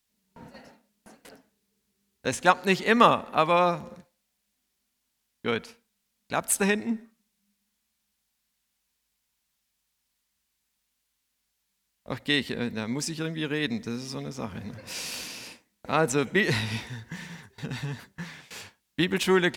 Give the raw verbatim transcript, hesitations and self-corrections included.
Das klappt nicht immer, aber gut. Klappt's da hinten? Okay, ich, da muss ich irgendwie reden, das ist so eine Sache. Ne? Also, Bi- Bibelschule